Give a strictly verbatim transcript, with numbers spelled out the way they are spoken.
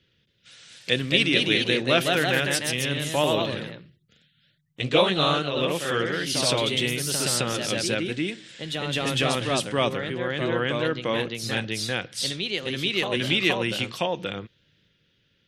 And immediately, and immediately they, they left, left their nets and, and followed him. him. And going on a little further, he saw James the son of Zebedee and John, and John, John his brother, who were in, who were in their boat mending nets. And immediately, and immediately he, called he called them.